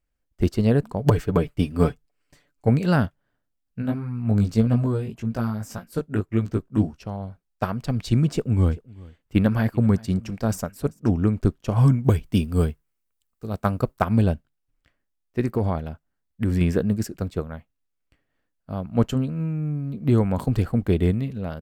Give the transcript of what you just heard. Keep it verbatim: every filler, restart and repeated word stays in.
thì trên trái đất có bảy phẩy bảy tỷ người. Có nghĩa là năm một nghìn chín trăm năm mươi chúng ta sản xuất được lương thực đủ cho tám trăm chín mươi triệu người. Thì năm hai không một chín chúng ta sản xuất đủ lương thực cho hơn bảy tỷ người. Tức là tăng gấp tám mươi lần. Thế thì câu hỏi là điều gì dẫn đến cái sự tăng trưởng này? À, một trong những, những điều mà không thể không kể đến ấy là